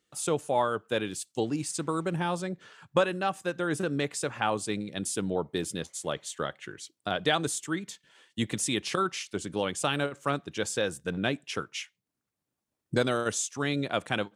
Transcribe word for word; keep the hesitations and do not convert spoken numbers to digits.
so far that it is fully suburban housing, but enough that there is a mix of housing and some more business-like structures. Uh, down the street, you can see a church. There's a glowing sign out front that just says the Night Church. Then there are a string of kind of